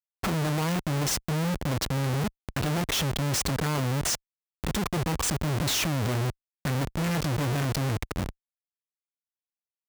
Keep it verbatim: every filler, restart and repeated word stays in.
From the line in this movement room, a direction to Mister Garland's, he took the box upon his shoulder, and repaired to the landing.